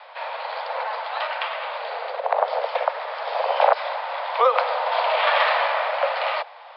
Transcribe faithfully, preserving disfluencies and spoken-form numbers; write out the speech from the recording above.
Move.